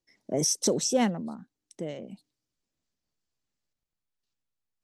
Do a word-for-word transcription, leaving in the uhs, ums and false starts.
呃走线了嘛。对。